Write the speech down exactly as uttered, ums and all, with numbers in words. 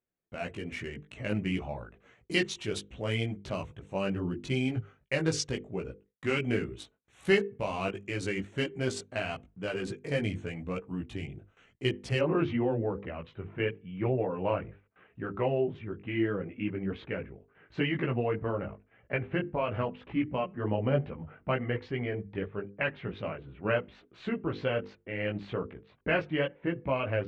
Back in shape can be hard. It's just plain tough to find a routine and to stick with it. Good news. Fitbod is a fitness app that is anything but routine. It tailors your workouts to fit your life, your goals, your gear, and even your schedule, so you can avoid burnout. And Fitbod helps keep up your momentum by mixing in different exercises, reps, supersets, and circuits. Best yet, Fitbod has